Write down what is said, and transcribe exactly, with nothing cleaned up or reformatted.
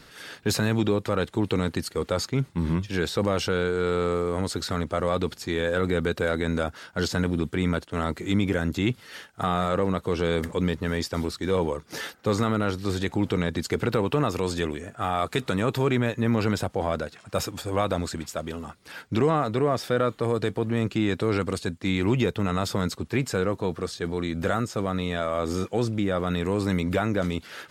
že sa nebudú otvárať kultúrno-etické otázky, mm-hmm. čiže sobáše, e, homosexuálny párov, adopcie, el gé bé té agenda a že sa nebudú príjmať tu na imigranti a rovnako, že odmietneme Istanbulský dohovor. To znamená, že to sú tie kultúrno-etické, preto to nás rozdeľuje. A keď to neotvoríme, nemôžeme sa pohádať. Tá vláda musí byť stabilná. Druhá, druhá sféra toho, tej podmienky je to, že proste tí ľudia tu na, na Slovensku tridsať rokov proste boli drancovaní a ozbíjavaní rôznymi gangami